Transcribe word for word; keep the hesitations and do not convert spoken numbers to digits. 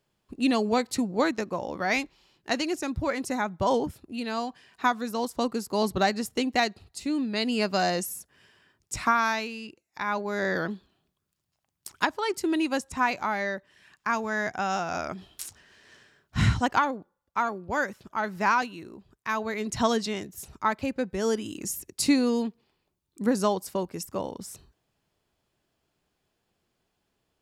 you know, work toward the goal, right? I think it's important to have both, you know, have results focused goals. But I just think that too many of us tie our, I feel like too many of us tie our, our, uh, like our, our worth, our value, our intelligence, our capabilities to results focused goals.